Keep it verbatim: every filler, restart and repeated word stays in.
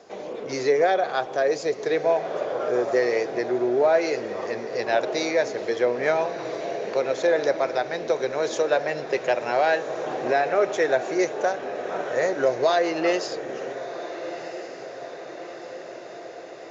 y llegar hasta ese extremo de, del Uruguay en, en, en Artigas, en Bella Unión, conocer el departamento que no es solamente carnaval, la noche, la fiesta, ¿eh? los bailes.